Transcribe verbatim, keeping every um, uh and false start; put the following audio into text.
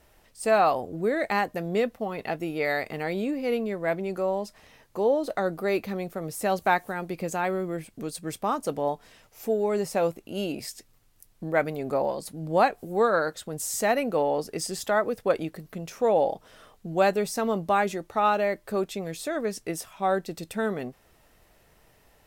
So we're at the midpoint of the year, and are you hitting your revenue goals? Goals are great coming from a sales background because I was responsible for the Southeast revenue goals. What works when setting goals is to start with what you can control. Whether someone buys your product, coaching, or service is hard to determine.